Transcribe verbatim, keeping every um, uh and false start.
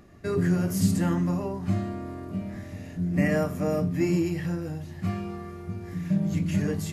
You could stumble, never be hurt. You could